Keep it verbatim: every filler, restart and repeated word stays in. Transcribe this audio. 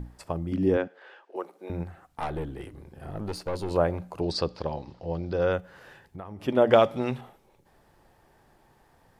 Familie unten alle leben. Ja, das war so sein großer Traum. Und äh, nach dem Kindergarten